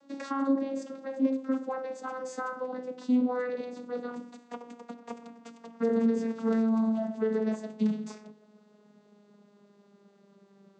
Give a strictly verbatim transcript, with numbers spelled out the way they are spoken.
The column is a rhythmic performance ensemble and the keyword is rhythm. Rhythm is a groove, rhythm is a beat.